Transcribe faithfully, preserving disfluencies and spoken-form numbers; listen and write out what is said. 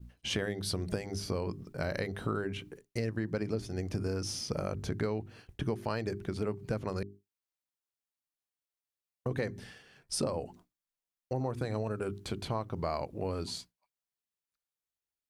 sharing some things. So I encourage everybody listening to this uh, to go to go find it, because it'll definitely. Okay, so one more thing I wanted to, to talk about was